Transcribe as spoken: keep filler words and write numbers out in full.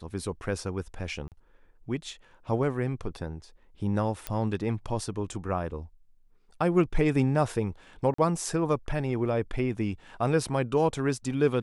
of his oppressor with passion, which, however impotent, he now found it impossible to bridle. "I will pay thee nothing, not one silver penny will I pay thee, unless my daughter is delivered